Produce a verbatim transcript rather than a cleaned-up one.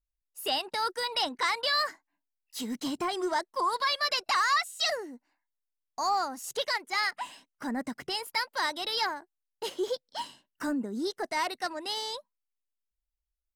戦闘訓練完了。休憩タイムは勾配までダッシュ。おう、指揮官ちゃん、この得点スタンプあげるよ。今度いいことあるかもね。